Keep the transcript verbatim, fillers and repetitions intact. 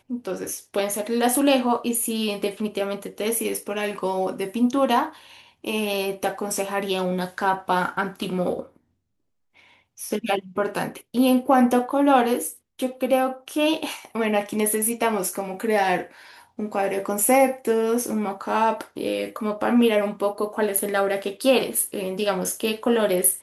Entonces pueden ser el azulejo y si definitivamente te decides por algo de pintura, eh, te aconsejaría una capa antimoho. Sería lo importante. Y en cuanto a colores, yo creo que, bueno, aquí necesitamos como crear un cuadro de conceptos, un mock-up, eh, como para mirar un poco cuál es el aura que quieres. Eh, digamos qué colores